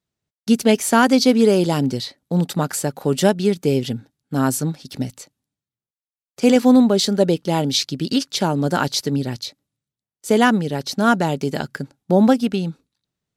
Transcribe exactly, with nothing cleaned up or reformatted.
Gitmek sadece bir eylemdir, unutmaksa koca bir devrim. Nazım Hikmet. Telefonun başında beklermiş gibi ilk çalmada açtı Miraç. "Selam Miraç, ne haber?" dedi Akın. "Bomba gibiyim."